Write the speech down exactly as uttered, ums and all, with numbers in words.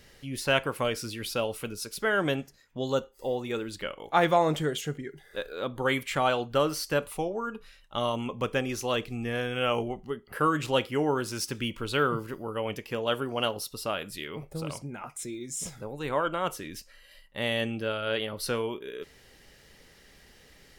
you sacrifice yourself for this experiment, we'll let all the others go. I volunteer as tribute. A brave child does step forward, um, but then he's like, no, no, no, courage like yours is to be preserved. We're going to kill everyone else besides you. Those so, Nazis. Well, they are Nazis. And, uh, you know, so... Uh,